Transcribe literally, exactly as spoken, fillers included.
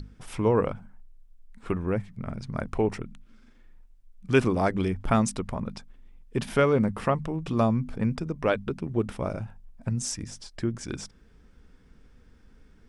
Flora could recognize my portrait. Little Ugly pounced upon it. It fell in a crumpled lump into the bright little wood fire and ceased to exist.